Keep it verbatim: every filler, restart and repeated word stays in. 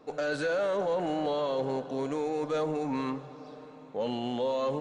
أزاغ الله قلوبهم والله